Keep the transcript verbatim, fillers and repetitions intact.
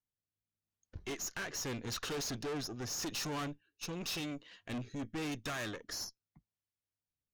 Its accent is close to those of the Sichuan, Chongqing and Hubei dialects.